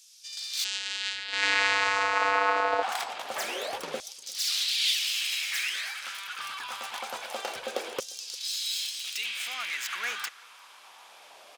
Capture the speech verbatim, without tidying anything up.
Ding Fong is great.